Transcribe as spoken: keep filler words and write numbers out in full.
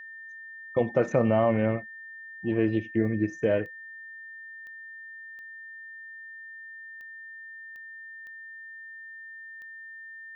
computacional mesmo, em vez de filme, de série.